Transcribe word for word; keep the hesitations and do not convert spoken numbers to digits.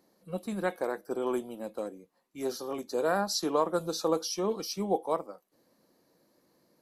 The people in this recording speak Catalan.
No tindrà caràcter eliminatori i es realitzarà si l'òrgan de selecció així ho acorda.